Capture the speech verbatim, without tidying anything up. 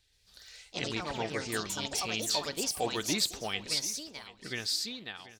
And we come over here and we paint over these points. Over these points, you're going to see now.